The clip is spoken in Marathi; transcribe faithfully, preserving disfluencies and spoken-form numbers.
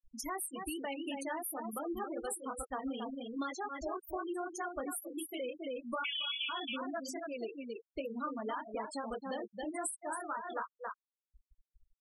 ज्या सिटी बँकेच्या संबंध व्यवस्थापकांनी माझ्या पोर्टफोलिओच्या परिस्थितीकडे फार दुर्लक्ष केले तेव्हा मला त्याच्याबद्दल तिरस्कार वाटला.